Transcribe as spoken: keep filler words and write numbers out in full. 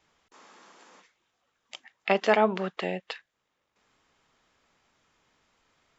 Это работает.